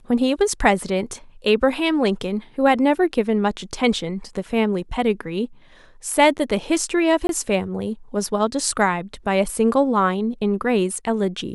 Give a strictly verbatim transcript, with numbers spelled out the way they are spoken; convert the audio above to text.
When he was president, Abraham Lincoln, who had never given much attention to the family pedigree, said that the history of his family was well described by a single line in Gray's Elegy.